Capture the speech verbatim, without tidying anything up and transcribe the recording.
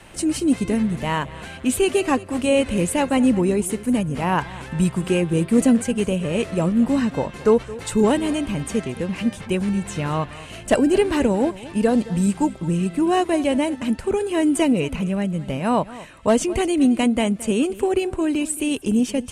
충신이기도 합니다. 이 세계 각국의 대사관이 모여있을 뿐 아니라 미국의 외교 정책에 대해 연구하고 또 조언하는 단체들도 많기 때문이죠. 자, 오늘은 바로 이런 미국 외교와 관련한 한 토론 현장을 다녀왔는데요. 워싱턴의 민간단체인 Foreign Policy Initiative